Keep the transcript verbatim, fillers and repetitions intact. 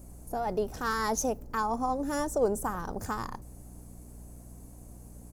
สวัสดีค่ะเช็คเอาท์ห้องห้าศูนย์สามค่ะ